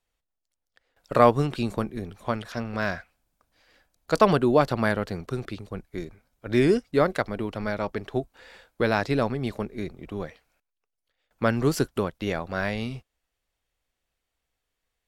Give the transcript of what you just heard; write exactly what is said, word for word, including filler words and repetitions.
เราพึ่งพิงคนอื่นค่อนข้างมากก็ต้องมาดูว่าทำไมเราถึงพึ่งพิงคนอื่นหรือย้อนกลับมาดูทำไมเราเป็นทุกข์เวลาที่เราไม่มีคนอื่นอยู่ด้วยมันรู้สึกโดดเดี่ยวไหม